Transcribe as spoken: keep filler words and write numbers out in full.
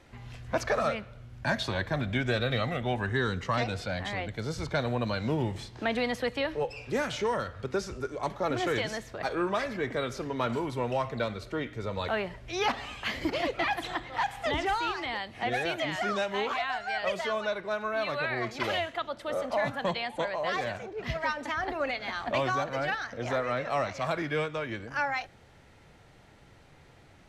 That's kind of, actually, I kind of do that anyway. I'm going to go over here and try okay. this, actually, right. because this is kind of one of my moves. Am I doing this with you? Well, yeah, sure. But this, is, I'm kind of show you. This, this way. It reminds me of kind of some of my moves when I'm walking down the street, because I'm like, oh, yeah. Yeah. that's, that's the I've John. seen that. I've yeah. seen that. You've seen that move? I have, yeah. I was showing that at Glamorama a couple weeks ago. You put in a couple twists and turns on the dance floor with that. Oh, yeah. I've seen people around town doing it now. They oh, call is that it right? the John. Is yeah, that right? All right, so how do you do it, though? You do. All right.